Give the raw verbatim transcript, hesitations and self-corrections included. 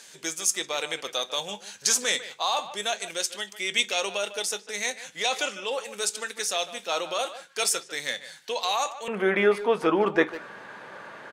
Business के बारे में बताता हूं जिसमें आप बिना इन्वेस्टमेंट के भी कारोबार कर सकते हैं या फिर लो इन्वेस्टमेंट के साथ भी कारोबार कर सकते हैं। तो आप उन वीडियोस को जरूर देखें।